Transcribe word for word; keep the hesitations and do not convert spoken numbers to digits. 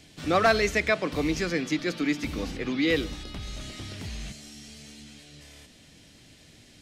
No habrá ley seca por comicios en sitios turísticos. Erubiel.